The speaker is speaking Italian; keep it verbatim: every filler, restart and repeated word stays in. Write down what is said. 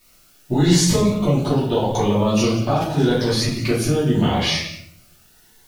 Wilson concordò con la maggior parte della classificazione di Marsh.